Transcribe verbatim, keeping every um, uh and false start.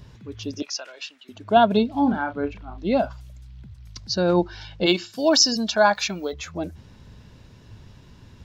which is the acceleration due to gravity on average around the Earth. So a force is interaction which, when